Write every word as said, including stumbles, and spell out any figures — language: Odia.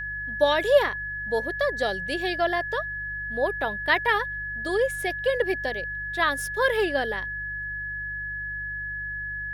ବଢ଼ିଆ! ବହୁତ ଜଲ୍ଦି ହେଇଗଲା ତ! ମୋ ଟଙ୍କାଟା ଦୁଇ ସେକେଣ୍ଡ୍ ଭିତରେ ଟ୍ରାନ୍ସଫର୍ ହେଇଗଲା!